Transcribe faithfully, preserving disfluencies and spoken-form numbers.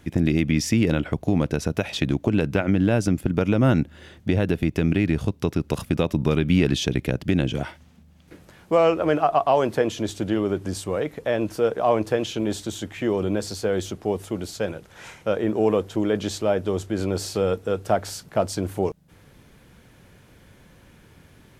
لإي بي سي أن الحكومة ستحشد كل الدعم اللازم في البرلمان بهدف تمرير خطة التخفيضات الضريبية للشركات بنجاح. Well, I mean, our intention is to deal with it this week, and uh, our intention is to secure the necessary support through the Senate uh, in order to legislate those business uh, uh, tax cuts in full.